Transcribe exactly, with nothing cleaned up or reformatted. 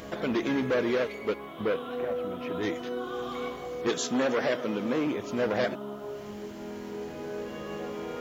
happened to anybody else but, but Councilman Shadid. It's never happened to me. It's never happened